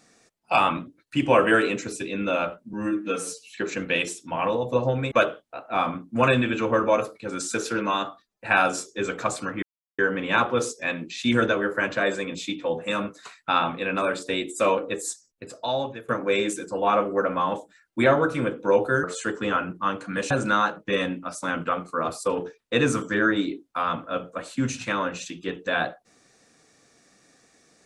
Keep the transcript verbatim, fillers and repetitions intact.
um, people are very interested in the the subscription-based model of the homemade. But um, one individual heard about us because his sister-in-law has is a customer here. here in Minneapolis, and she heard that we were franchising, and she told him um, in another state. So it's it's all different ways. It's a lot of word of mouth. We are working with brokers strictly on on commission. It has not been a slam dunk for us. So it is a very um, a, a huge challenge to get that